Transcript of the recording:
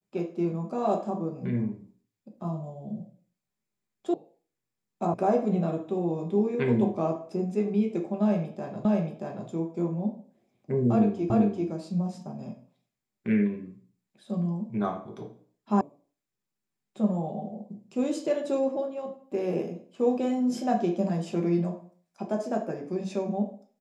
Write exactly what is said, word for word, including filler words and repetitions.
けっていうのが多分、うん、あのちょっとあ外部になるとどういうことか全然見えてこないみたいな、ないみたいな状況もある気、うん、ある気がしましたね。うん、そのなるほど。はい、その共有している情報によって表現しなきゃいけない書類の形だったり文章も